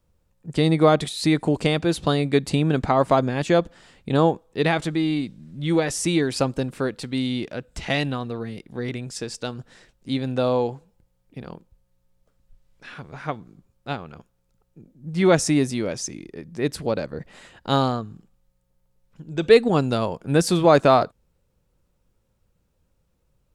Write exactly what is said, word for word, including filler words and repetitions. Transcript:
getting to go out to see a cool campus, playing a good team in a Power Five matchup, you know, it'd have to be U S C or something for it to be a ten on the rate, rating system, even though, you know, how, how I don't know. U S C is U S C. It, it's whatever. Um, the big one, though, and this was what I thought,